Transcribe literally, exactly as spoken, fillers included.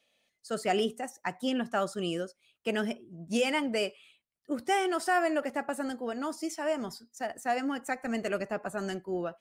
socialistas aquí en los Estados Unidos que nos llenan de, ustedes no saben lo que está pasando en Cuba. No, sí sabemos, sabemos exactamente lo que está pasando en Cuba.